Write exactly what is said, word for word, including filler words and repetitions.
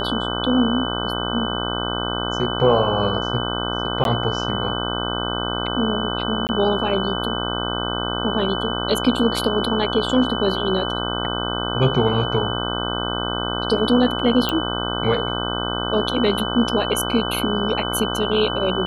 sur ton nom. C'est pas, c'est c'est pas impossible. Ouais. Non, tu- Bon, on va éviter. On va éviter. Est-ce que tu veux que je te retourne la question? Je te pose une autre. Retourne, retourne. Je te retourne la, la question? Ouais. Ok, bah du coup, toi, est-ce que tu accepterais euh, le